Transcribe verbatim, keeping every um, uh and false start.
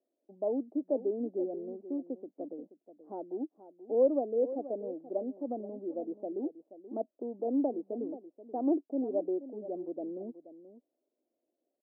ಬೌದ್ಧಿಕ ದೇಣಿಗೆಯನ್ನು ಸೂಚಿಸುತ್ತದೆ ಹಾಗೂ ಓರ್ವ ಲೇಖಕನು ಗ್ರಂಥವನ್ನು ವಿವರಿಸಲು ಮತ್ತು ಬೆಂಬಲಿಸಲು ಸಮರ್ಥನಿರಬೇಕು ಎಂಬುದನ್ನು